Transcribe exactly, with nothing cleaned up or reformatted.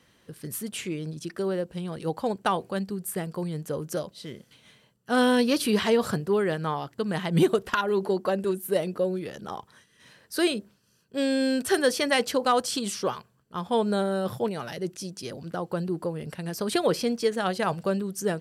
粉丝群以及各位的朋友有空到关渡自然公园走走。是呃，也许还有很多人哦根本还没有踏入过关渡自然公园哦，所以嗯，趁着现在秋高气爽，然后呢候鸟来的季节，我们到关渡公园看看。首先我先介绍一下我们关渡自然